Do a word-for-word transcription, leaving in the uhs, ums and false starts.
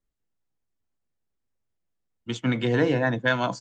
مش من الجاهليه يعني، فاهم؟